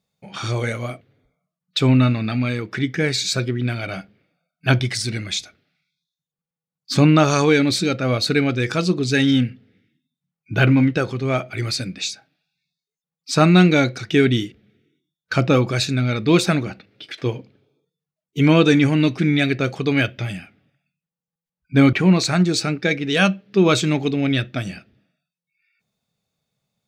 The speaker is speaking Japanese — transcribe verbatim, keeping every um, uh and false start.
母親は長男の名前を繰り返し叫びながら泣き崩れました。そんな母親の姿はそれまで家族全員誰も見たことはありませんでした。三男が駆け寄り、肩を貸しながらどうしたのかと聞くと、今まで日本の国にあげた子供やったんや。でも今日のさんじゅうさんかい忌でやっとわしの子供にやったんや。